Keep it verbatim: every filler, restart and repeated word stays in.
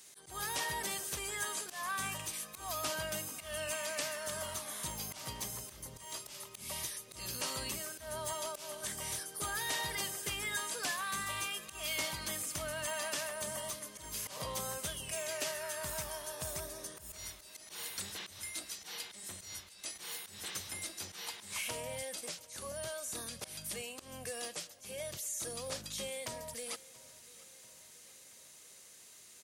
What it feels like for a girl. Do you know what it feels like in this world for a girl? Hair that twirls on fingertips so gently.